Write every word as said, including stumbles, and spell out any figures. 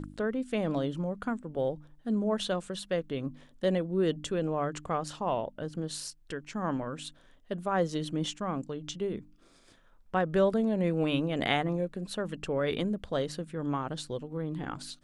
thirty families more comfortable and more self-respecting than it would to enlarge Cross Hall, as Mister Chalmers advises me strongly to do, by building a new wing and adding a conservatory in the place of your modest little greenhouse.